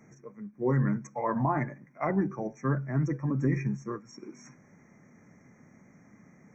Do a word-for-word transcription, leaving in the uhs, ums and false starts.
of employment are mining, agriculture, and accommodation services.